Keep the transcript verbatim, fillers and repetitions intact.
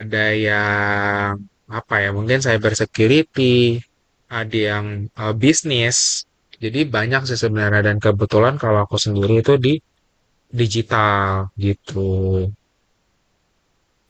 ada yang apa ya, mungkin cyber security, ada yang eh, bisnis. Jadi banyak sih sebenarnya dan kebetulan kalau aku sendiri itu di digital gitu.